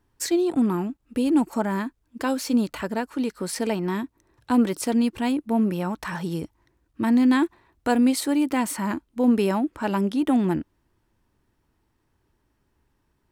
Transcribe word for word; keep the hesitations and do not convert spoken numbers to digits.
स्रिनि उनाव, बे नखरा गावसिनि थाग्रा खुलिखौ सोलायना अमृतसरनिफ्राय बम्बेआव थाहैयो, मानोना परमेश्वरी दासहा बम्बेआव फालांगि दंमोन।